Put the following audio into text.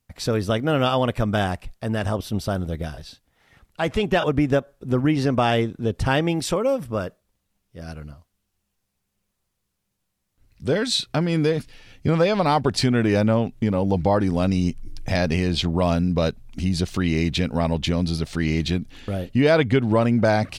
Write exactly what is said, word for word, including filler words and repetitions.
So he's like, no, no, no, I want to come back. And that helps him sign other guys. I think that would be the the reason by the timing, sort of. But, yeah, I don't know. There's, I mean, they, you know, they have an opportunity. I know, you know, Lombardi Lenny had his run, but he's a free agent. Ronald Jones is a free agent. Right. You had a good running back